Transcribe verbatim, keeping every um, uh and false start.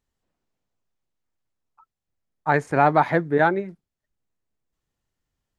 عايز تلعب احب يعني.